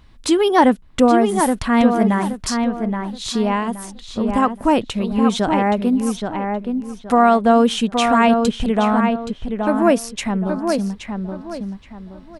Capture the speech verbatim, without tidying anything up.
Doing out of doors Doing out of time of the night, time of the night, she asked, but without quite her usual arrogance. For although she tried to put it on, her voice trembled too much.